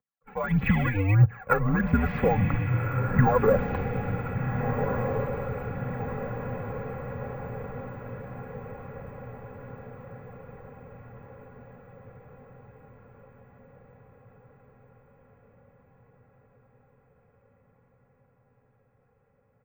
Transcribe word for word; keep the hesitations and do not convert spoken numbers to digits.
Find Doreen and lives in the swamp. You are blessed.